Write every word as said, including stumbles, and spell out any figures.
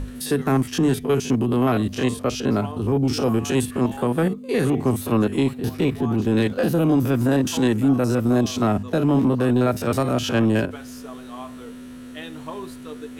Se tam w czynie społecznym budowali część Spaszyna z Boguszowy, część z Piątkowej. Jest ruch w stronę ich, jest piękny budynek. Jest remont wewnętrzny, winda zewnętrzna, termomodernizacja, zadaszenie.